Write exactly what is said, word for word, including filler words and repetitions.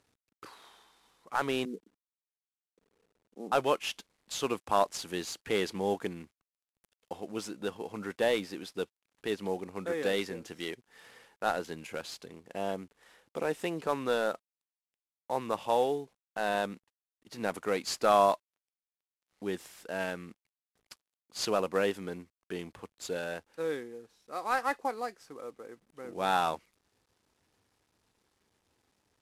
I mean, I watched sort of parts of his Piers Morgan, or was it the one hundred days? It was the Piers Morgan one hundred oh, yeah, days yeah. interview. That is interesting. Um, but I think on the on the whole, um, he didn't have a great start with um, Suella Braverman being put... Uh, oh, yes. I, I quite like Suella Braverman. Wow.